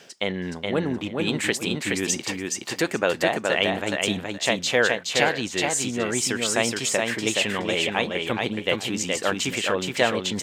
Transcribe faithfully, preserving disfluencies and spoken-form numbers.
And, and when would it be interesting, interesting to use it? To talk about, to talk that, about I invited, I invited Chad. Chad is a senior research scientist at Relational A I, a company that uses artificial intelligence